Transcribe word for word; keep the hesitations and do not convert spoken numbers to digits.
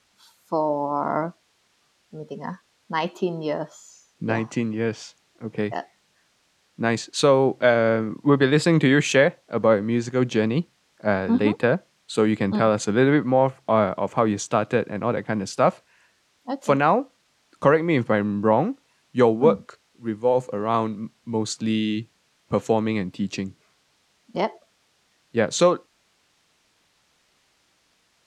for, let me think, uh, nineteen years. nineteen yeah. years. Okay. Yeah. Nice. So um, we'll be listening to you share about your musical journey uh, mm-hmm. later. So you can tell mm. us a little bit more uh, of how you started and all that kind of stuff. Okay. For now, correct me if I'm wrong, your work mm. revolve around mostly performing and teaching. Yep. Yeah. So